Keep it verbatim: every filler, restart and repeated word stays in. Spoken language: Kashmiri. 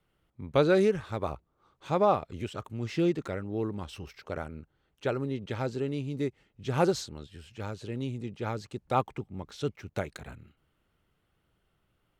بظٲہِر ہوا، ہوا یُس اکھ مُشٲہِدٕ کَرن وول محسوٗس چھُ کران، چلوٕنہِ جہاز رٲنی ہِنٛدِ جہازَس منٛز یُس جہاز رٲنی ہِنٛدِ جہازٕ کہِ طاقتُک مقصد چھُ طے کران۔